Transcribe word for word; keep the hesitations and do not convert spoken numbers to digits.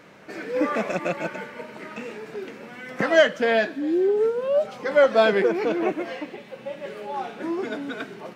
Come here, Ted. Come here, baby.